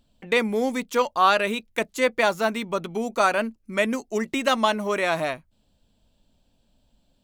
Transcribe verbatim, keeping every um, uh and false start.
ਤੁਹਾਡੇ ਮੂੰਹ ਵਿੱਚੋਂ ਆ ਰਹੀ ਕੱਚੇ ਪਿਆਜ਼ਾਂ ਦੀ ਬਦਬੂ ਕਾਰਨ ਮੈਨੂੰ ਉਲਟੀ ਦਾ ਮਨ ਹੋ ਰਿਹਾ ਹੈ।